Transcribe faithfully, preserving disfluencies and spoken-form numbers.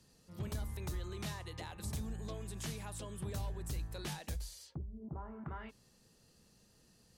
When nothing really mattered, out of student loans and treehouse homes, we all would take the ladder. Mine, mine.